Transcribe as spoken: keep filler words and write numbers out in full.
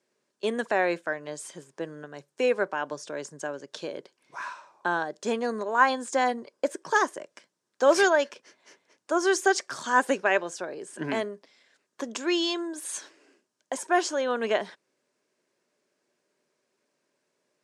In the Fiery Furnace has been one of my favorite Bible stories since I was a kid. Wow. Uh, Daniel in the Lion's Den, it's a classic. Those are like, those are such classic Bible stories. Mm-hmm. And the dreams, especially when we get...